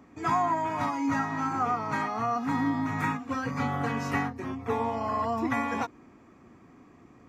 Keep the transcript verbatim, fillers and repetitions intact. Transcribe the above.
诺亚，我一生心的过。